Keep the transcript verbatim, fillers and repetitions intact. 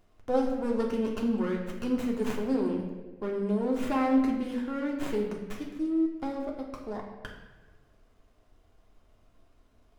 Both were looking inwards into the saloon, where no sound could be heard save the ticking of a clock.